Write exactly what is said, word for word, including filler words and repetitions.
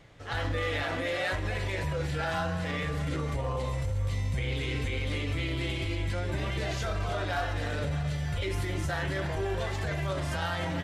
Ande, ande, ande, que estos lajes grupo. Pili, pili, pili, con el chocolate. Ist in seinem Buch Stefan sein.